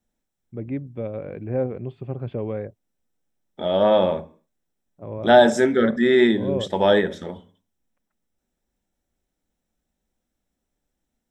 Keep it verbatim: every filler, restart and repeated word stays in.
بجيب آه، اللي هي نص فرخه شوايه. اه. او لا او الزنجر اه دي اللي مش آه، طبيعية بصراحة.